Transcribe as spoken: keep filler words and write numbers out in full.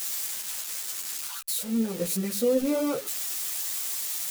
そうなんですね。そういう